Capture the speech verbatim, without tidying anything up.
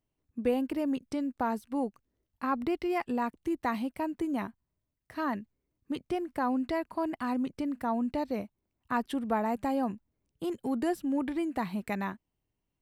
Bank ᱨᱮ ᱢᱤᱫᱴᱟᱝ passbook update ᱨᱮᱭᱟᱜ ᱞᱟᱹᱠᱛᱤ ᱛᱟᱦᱮᱸ ᱠᱟᱱ ᱛᱤᱧᱟᱹ ᱠᱷᱟᱱ ᱢᱤᱫᱴᱟᱝ ᱠᱟᱣᱩᱱᱴᱟᱨ ᱠᱷᱚᱱ ᱟᱨ ᱢᱤᱫᱴᱟᱝ ᱠᱟᱣᱩᱱᱴᱟᱨ ᱨᱮ ᱟᱹᱪᱩᱨ ᱵᱟᱲᱟᱭ ᱛᱟᱭᱚᱢ ᱤᱧ ᱩᱫᱟᱹᱥ ᱢᱩᱰ ᱨᱮᱧ ᱛᱟᱦᱮᱸ ᱠᱟᱱᱟ ᱾